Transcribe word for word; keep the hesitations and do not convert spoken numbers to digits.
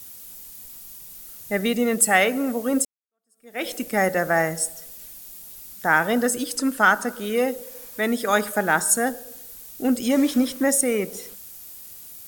Er wird ihnen zeigen, worin sich Gottes Gerechtigkeit erweist. Darin, dass ich zum Vater gehe, wenn ich euch verlasse und ihr mich nicht mehr seht.